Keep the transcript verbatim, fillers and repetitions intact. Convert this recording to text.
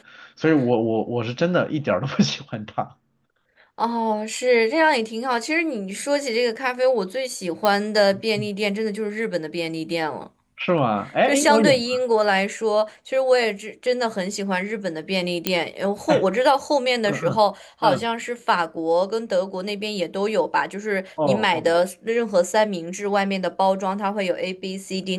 所以我我我是真的一点儿都不喜欢它。哦，是这样也挺好。其实你说起这个咖啡，我最喜欢的便利店真的就是日本的便利店了。是吗？就哎，我相对有个，英国来说，其实我也真真的很喜欢日本的便利店。然后后哎，我知道后面的时候，好嗯，像是法国跟德国那边也都有吧，就是哦你买哦，的任何三明治外面的包装，它会有 A B C D